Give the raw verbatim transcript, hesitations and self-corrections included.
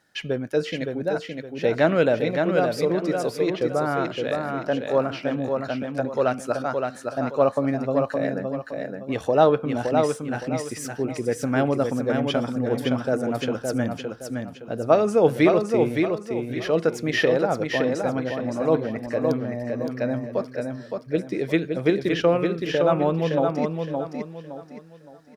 יש באמת איזושהי נקודה שהגענו אליה, והגענו אליה אבסולוטית סופית שבה ניתן לקרוא לה שלמות, ניתן לקרוא לה הצלחה, ניתן לקרוא לה כל מיני דברים כאלה. היא יכולה הרבה פעמים להכניס תסכול, כי בעצם מהר מאוד אנחנו מגלים שאנחנו רודפים אחרי הזנב של עצמנו. הדבר הזה הוביל אותי לשאול את עצמי שאלה, ופה אני אסיים רגע של מונולוג ונתקדם בפודקאסט, הובילתי לשאול שאלה מאוד מאוד מהותית.